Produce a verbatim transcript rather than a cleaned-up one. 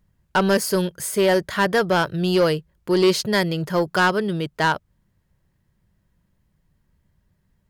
ꯑꯃꯁꯨꯡ ꯁꯦꯜ ꯊꯥꯗꯕ ꯃꯤꯑꯣꯏ ꯄꯨꯂꯤꯁꯅ ꯅꯤꯡꯊꯧꯀꯥꯕ ꯅꯨꯃꯤꯠꯇ